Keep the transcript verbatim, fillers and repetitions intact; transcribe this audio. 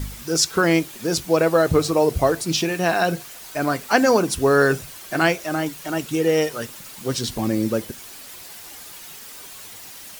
this crank, this whatever. I posted all the parts and shit it had, and like I know what it's worth, and I and I and I get it, like, which is funny, like.